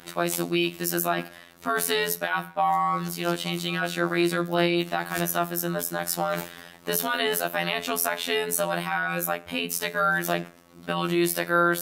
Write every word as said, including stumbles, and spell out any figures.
twice a week. This is like purses, bath bombs, you know, changing out your razor blade, that kind of stuff is in this next one. This one is a financial section, so it has like paid stickers, like bill due stickers,